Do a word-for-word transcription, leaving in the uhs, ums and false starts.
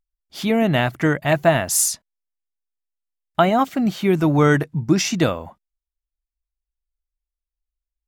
Hereinafter F S. I often hear the word Bushido.